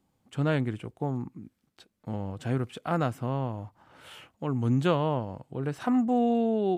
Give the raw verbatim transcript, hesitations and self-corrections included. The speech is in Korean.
전화 연결이 조금 어, 자유롭지 않아서 오늘 먼저 원래 삼 부